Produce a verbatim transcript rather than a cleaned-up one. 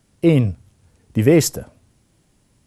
één. Die weeste.